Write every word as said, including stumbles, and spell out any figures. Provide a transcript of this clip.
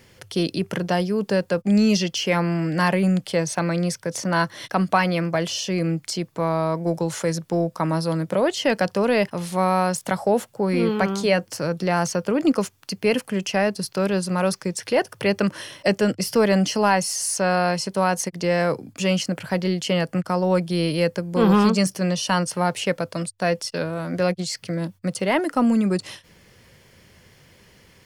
и продают это ниже, чем на рынке, самая низкая цена компаниям большим, типа Google, Facebook, Amazon и прочее, которые в страховку и mm. пакет для сотрудников теперь включают историю с заморозкой яйцеклеток. При этом эта история началась с ситуации, где женщины проходили лечение от онкологии, и это был mm-hmm. их единственный шанс вообще потом стать биологическими матерями кому-нибудь.